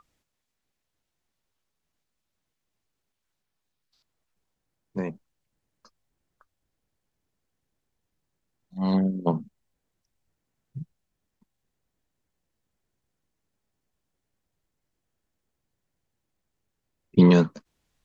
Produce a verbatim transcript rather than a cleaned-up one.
네. 음, 이 년.